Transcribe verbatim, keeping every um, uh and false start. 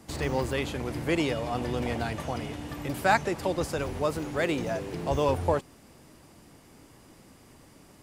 stabilization with video on the Lumia nine twenty. In fact, they told us that it wasn't ready yet, although of course